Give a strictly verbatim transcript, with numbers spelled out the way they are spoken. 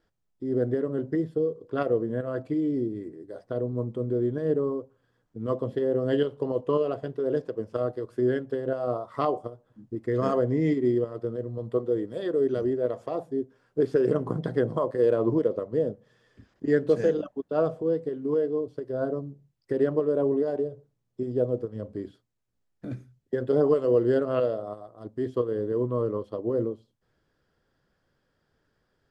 y vendieron el piso. Claro, vinieron aquí, gastaron un montón de dinero, no consiguieron, ellos como toda la gente del este pensaba que Occidente era jauja y que iban a Sí. venir y iban a tener un montón de dinero y la vida era fácil, y se dieron cuenta que no, que era dura también. Y entonces Sí. la putada fue que luego se quedaron, querían volver a Bulgaria y ya no tenían piso. Y entonces, bueno, volvieron a- a- al piso de, de uno de los abuelos.